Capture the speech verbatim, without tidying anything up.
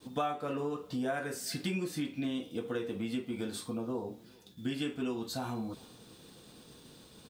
దుబ్బాకలో TRS sitting సీట్ని ఎప్పుడైతే BJP గెలుచుకున్నదో బీజేపీలో ఉత్సాహం